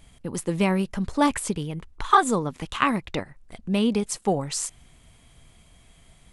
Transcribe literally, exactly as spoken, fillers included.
It was the very complexity and puzzle of the character that made its force.